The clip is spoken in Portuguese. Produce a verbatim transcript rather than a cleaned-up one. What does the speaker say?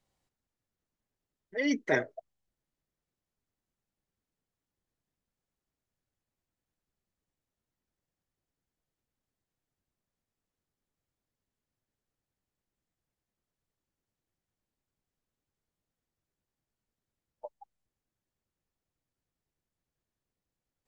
Eita,